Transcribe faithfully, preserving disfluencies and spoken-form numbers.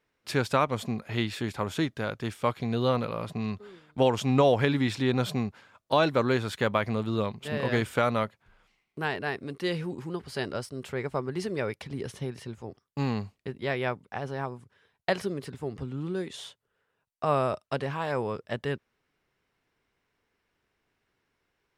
til at starte med sådan, hey, seriøst, har du set det her? Det er fucking nederen, eller sådan, mm. hvor du sådan når heldigvis lige ender sådan, og alt hvad du læser, skal jeg bare ikke noget videre om. Sådan, ja, ja. Okay, fair nok. Nej, nej, men det er hundrede procent også en trigger for mig, ligesom jeg jo ikke kan lide at tale i telefon. Mm. Jeg, jeg, altså, jeg har altid min telefon på lydløs, og, og det har jeg jo af den